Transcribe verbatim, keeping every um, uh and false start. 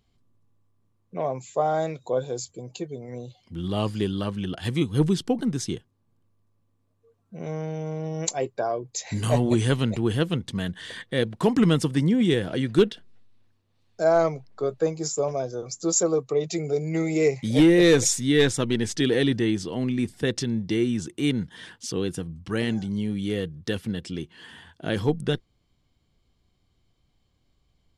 No, I'm fine. God has been keeping me. Lovely, lovely. Have you have we spoken this year? Mm, I doubt. No, we haven't. We haven't, man. Uh, compliments of the new year. Are you good? Um, good. Thank you so much. I'm still celebrating the new year. Yes, yes. I mean, it's still early days, only thirteen days in. So it's a brand new year, definitely. I hope that